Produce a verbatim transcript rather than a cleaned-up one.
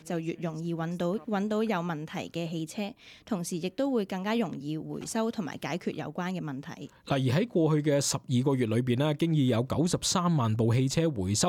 就越容易揾到揾到有問題嘅汽車，同時亦都會更加容易回收同埋解決有關嘅問題。嗱，而喺過去嘅十二個月裏邊咧，經已有九十三萬部汽車回收